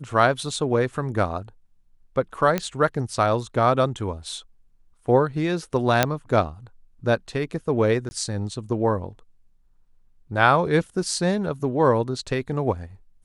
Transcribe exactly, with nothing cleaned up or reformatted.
drives us away from God, but Christ reconciles God unto us. For he is the Lamb of God, that taketh away the sins of the world. Now if the sin of the world is taken away,